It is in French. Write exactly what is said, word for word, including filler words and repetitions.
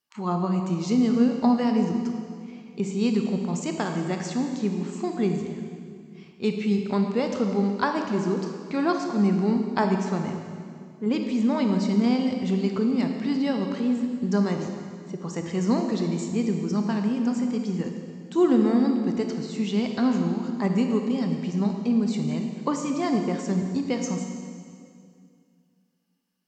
pour avoir été généreux envers les autres. Essayez de compenser par des actions qui vous font plaisir. Et puis, on ne peut être bon avec les autres que lorsqu'on est bon avec soi-même. L'épuisement émotionnel, je l'ai connu à plusieurs reprises dans ma vie. C'est pour cette raison que j'ai décidé de vous en parler dans cet épisode. Tout le monde peut être sujet un jour à développer un épuisement émotionnel, aussi bien les personnes hypersensibles